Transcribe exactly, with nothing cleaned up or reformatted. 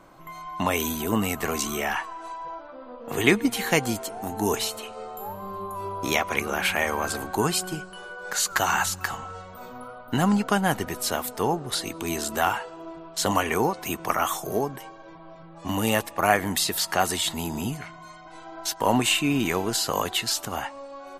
Мои юные друзья, вы любите ходить в гости? Я приглашаю вас в гости к сказкам. Нам не понадобятся автобусы и поезда, самолеты и пароходы. Мы отправимся в сказочный мир с помощью ее высочества,